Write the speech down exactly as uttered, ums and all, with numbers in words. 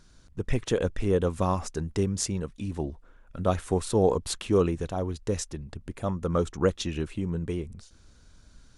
The picture appeared a vast and dim scene of evil, and I foresaw obscurely that I was destined to become the most wretched of human beings.